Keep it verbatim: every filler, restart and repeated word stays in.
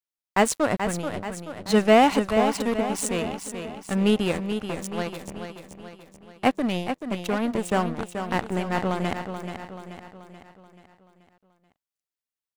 As for Eponine, Javert had caused her to be seized, immediately. Eponine had joined Azelma at Les Madeleines.